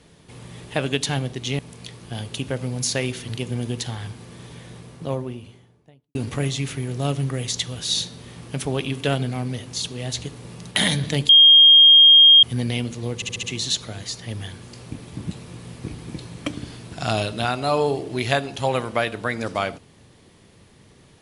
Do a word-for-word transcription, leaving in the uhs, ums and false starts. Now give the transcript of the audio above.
Have a good time at the gym. Uh, keep everyone safe and give them a good time. Lord, we thank you and praise you for your love and grace to us and for what you've done in our midst. We ask it and thank you in the name of the Lord Jesus Christ. Amen. Uh, now, I know we hadn't told everybody to bring their Bible.